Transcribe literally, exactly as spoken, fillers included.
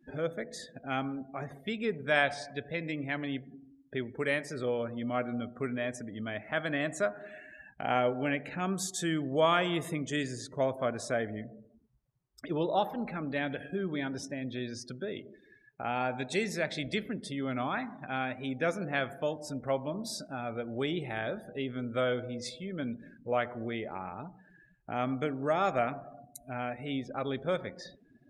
perfect. Um, I figured that depending how many people put answers, or you mightn't have put an answer, but you may have an answer, uh, when it comes to why you think Jesus is qualified to save you, it will often come down to who we understand Jesus to be. Uh, that Jesus is actually different to you and I. Uh, he doesn't have faults and problems uh, that we have, even though he's human like we are. Um, but rather, uh, he's utterly perfect.